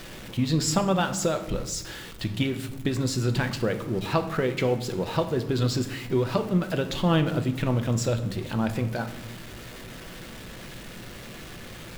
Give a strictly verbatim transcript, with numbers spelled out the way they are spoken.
Using some of that surplus to give businesses a tax break will help create jobs, it will help those businesses, it will help them at a time of economic uncertainty, and I think that